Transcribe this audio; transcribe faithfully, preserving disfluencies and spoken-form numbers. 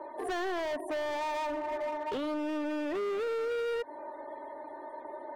إن